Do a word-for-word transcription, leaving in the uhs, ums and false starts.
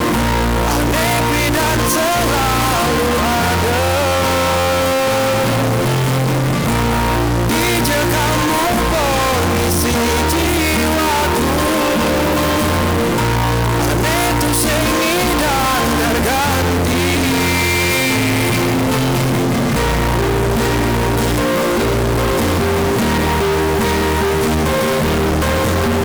Mimpi dan selalu ada di jengkamu kondisi jiwaku. Itu seni dan terganti.